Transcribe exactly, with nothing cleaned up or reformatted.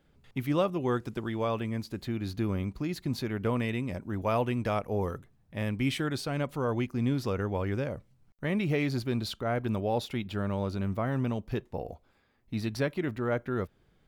If you love the work that the Rewilding Institute is doing, please consider donating at rewilding dot org. And be sure to sign up for our weekly newsletter while you're there. Randy Hayes has been described in the Wall Street Journal as an environmental pit bull. He's executive director of